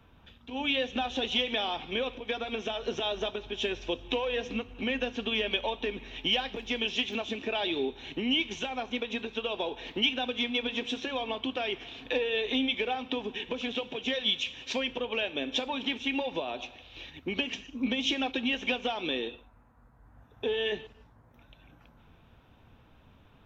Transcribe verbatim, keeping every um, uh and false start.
Tu jest nasza ziemia, my odpowiadamy za, za, za bezpieczeństwo. To jest, my decydujemy o tym, jak będziemy żyć w naszym kraju. Nikt za nas nie będzie decydował, nikt nam będzie, nie będzie przesyłał nam tutaj e, imigrantów, bo się chcą podzielić swoim problemem. Trzeba było ich nie przyjmować. My, my się na to nie zgadzamy. E,